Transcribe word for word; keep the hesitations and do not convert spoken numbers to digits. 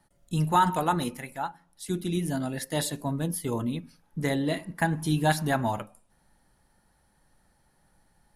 In quanto alla metrica, si utilizzano le stesse convenzioni delle cantigas de amor.